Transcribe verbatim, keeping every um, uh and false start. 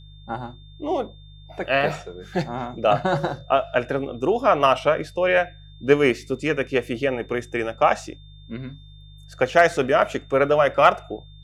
Ага. Ну, таке е. собі. Ага. Да. А, альтерна... Друга наша історія. Дивись, тут є такий офігенний пристрій на касі. Угу. Скачай собі апчик, передавай картку.